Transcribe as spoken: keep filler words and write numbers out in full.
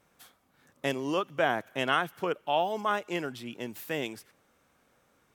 and look back, and I've put all my energy in things